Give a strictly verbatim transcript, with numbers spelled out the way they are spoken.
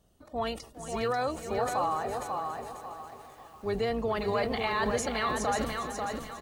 point zero four five. We're then going to go ahead and add this amount inside.